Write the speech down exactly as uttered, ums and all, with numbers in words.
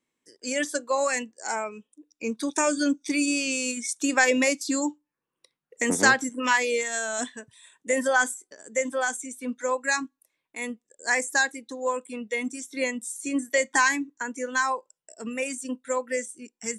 years ago, and um, in two thousand three, Steve, I met you and mm-hmm. started my uh, dental ass- dental assisting program, and I started to work in dentistry, and since that time until now, amazing progress has